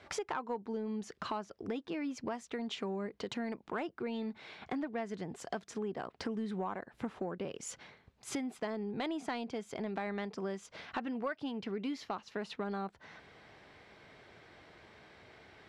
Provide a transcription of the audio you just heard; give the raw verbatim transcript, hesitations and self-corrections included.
Toxic algal blooms cause Lake Erie's western shore to turn bright green and the residents of Toledo to lose water for four days. Since then, many scientists and environmentalists have been working to reduce phosphorus runoff,